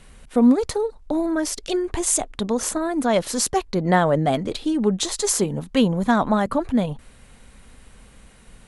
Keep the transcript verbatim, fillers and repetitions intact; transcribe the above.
From little, almost imperceptible signs I have suspected now and then that he would just as soon have been without my company.